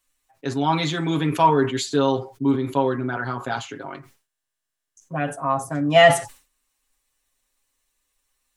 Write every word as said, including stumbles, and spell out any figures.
as long as you're moving forward, you're still moving forward no matter how fast you're going. That's awesome. Yes.